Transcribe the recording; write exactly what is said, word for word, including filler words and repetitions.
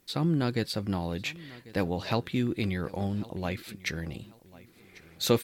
some nuggets of knowledge that will help you in your own life journey. So